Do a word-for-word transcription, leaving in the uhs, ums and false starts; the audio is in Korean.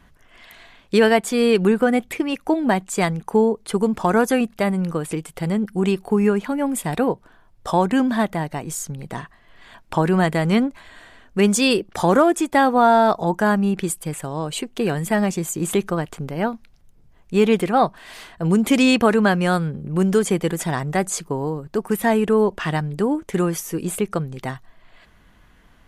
이와 같이 물건의 틈이 꼭 맞지 않고 조금 벌어져 있다는 것을 뜻하는 우리 고유 형용사로 버름하다가 있습니다. 버름하다는 왠지 벌어지다와 어감이 비슷해서 쉽게 연상하실 수 있을 것 같은데요. 예를 들어 문틀이 버름하면 문도 제대로 잘 안 닫히고 또 그 사이로 바람도 들어올 수 있을 겁니다.